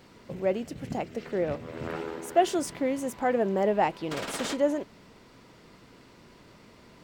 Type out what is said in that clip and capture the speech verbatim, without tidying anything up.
ready to protect the crew. Specialist Cruz is part of a medevac unit, so she doesn't